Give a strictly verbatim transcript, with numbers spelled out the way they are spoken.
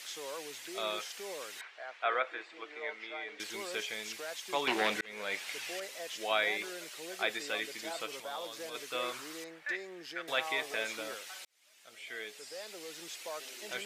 was being uh, restored. Aref is looking at me in the Zoom session, probably wondering like why I decided to do such long, but um, I like it, and uh, I'm sure it's. I'm